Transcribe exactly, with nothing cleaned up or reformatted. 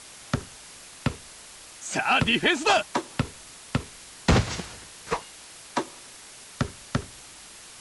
さあディフェンスだ。